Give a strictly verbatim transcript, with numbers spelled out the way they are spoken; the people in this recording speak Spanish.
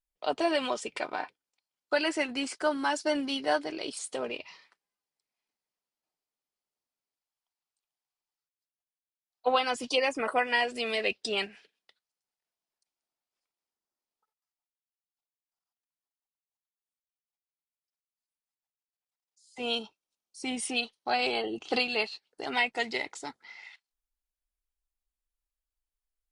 Otra de música, va. ¿Cuál es el disco más vendido de la historia? O bueno, si quieres, mejor nada, más dime de quién. Sí, sí, sí, fue el Thriller de Michael Jackson.